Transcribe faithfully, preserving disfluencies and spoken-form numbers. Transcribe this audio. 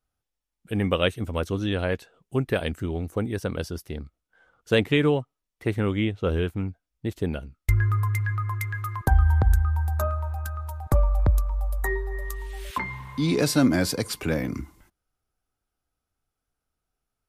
in dem Bereich Informationssicherheit und der Einführung von I S M S-Systemen. Sein Credo: Technologie soll helfen, nicht hindern. I S M S Explain.